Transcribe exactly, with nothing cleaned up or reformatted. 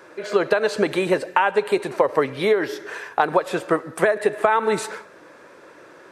Councillor Dennis McGee has advocated for for years, and which has prevented families